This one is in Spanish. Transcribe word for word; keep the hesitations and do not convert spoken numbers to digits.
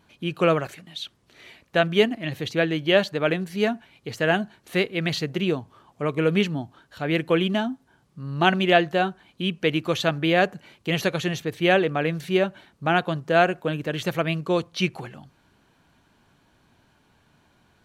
y colaboraciones. También en el Festival de Jazz de Valencia estarán C M S Trío, o lo que es lo mismo, Javier Colina, Mar Miralta y Perico Sambeat, que en esta ocasión especial en Valencia van a contar con el guitarrista flamenco Chicuelo.